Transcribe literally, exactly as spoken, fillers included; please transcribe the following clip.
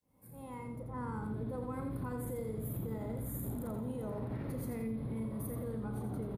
And um, the worm causes this, the wheel, to turn in a circular motion too.